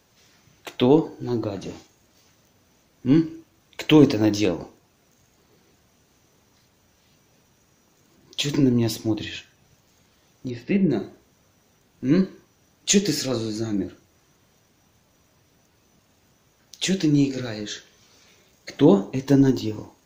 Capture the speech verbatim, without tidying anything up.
Кто нагадил? М? Кто это наделал? Чего ты на меня смотришь? Не стыдно? М? Чего ты сразу замер? Чего ты не играешь? Кто это наделал?